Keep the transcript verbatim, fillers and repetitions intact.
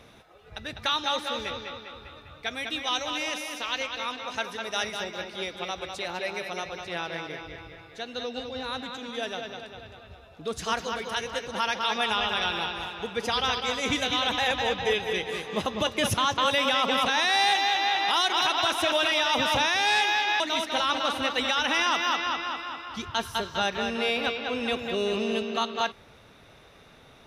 अभी काम और सुन ले, कमेटी वालों ने सारे काम को हर जिम्मेदारी सौंप रखी है, फला बच्चे हारेंगे, फला बच्चे हारेंगे। चंद लोगों को यहाँ भी चुन लिया जाता है, दो चार को बैठा देते, तुम्हारा काम है नारा लगाना। वो बेचारा अकेले ही लगा रहा है बहुत देर से। मोहब्बत के साथ बोले या हुसैन, और मोहब्बत से बोले या हुसैन। इस कलाम को सुनने तैयार हैं आप कि असगर ने अपने खून का